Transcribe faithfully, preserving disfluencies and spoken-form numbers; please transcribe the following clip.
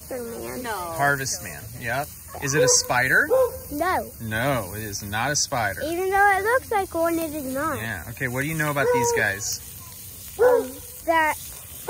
Man. No. Harvest Man. Yep. Is it a spider? No. No, it is not a spider. Even though it looks like one, it is not. Yeah. Okay, what do you know about these guys? Um, that